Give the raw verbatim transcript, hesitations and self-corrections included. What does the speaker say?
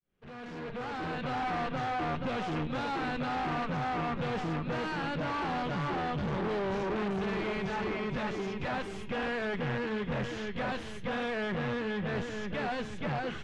دشمن آقا دشمن آقا دشمن آقا دشگسته دشگسته دشگسته